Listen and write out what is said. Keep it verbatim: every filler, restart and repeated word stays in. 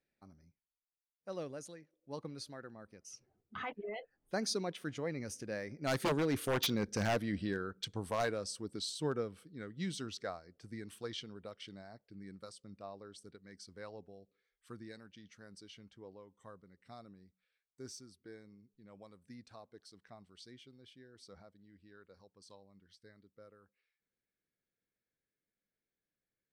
Economy. Hello, Leslie. Welcome to Smarter Markets. Hi, David. Thanks so much for joining us today. Now, I feel really fortunate to have you here to provide us with this sort of, you know, user's guide to the Inflation Reduction Act and the investment dollars that it makes available for the energy transition to a low carbon economy. This has been, you know, one of the topics of conversation this year. So having you here to help us all understand it better